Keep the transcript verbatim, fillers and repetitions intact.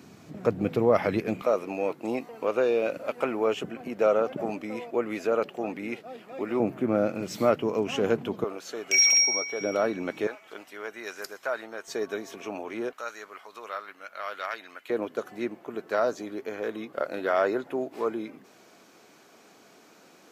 قدمت رواحها لإنقاذ المواطنين، وهذا أقل واجب الإدارة تقوم به والوزارة تقوم به. واليوم كما سمعتوا أو شاهدتوا كون السيد رئيس الحكومة كان على عين المكان، فهمتي، وهذه زاد تعليمات السيد رئيس الجمهورية قاضية بالحضور على عين المكان وتقديم كل التعازي لأهالي عائلته ول